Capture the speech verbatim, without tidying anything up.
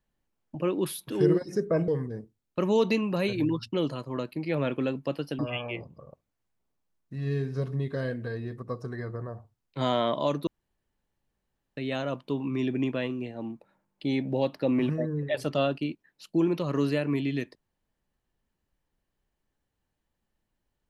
पर उस तो फेयरवेल से पहले हमने पर वो दिन भाई पहले इमोशनल था थोड़ा, क्योंकि हमारे को लग पता चल जाएंगे। हाँ, ये जर्नी का एंड है ये पता चल गया था ना। हाँ, और तो यार अब तो मिल भी नहीं पाएंगे हम, कि बहुत कम मिल पाएंगे, हम्म। ऐसा था कि स्कूल में तो हर रोज यार मिल ही लेते।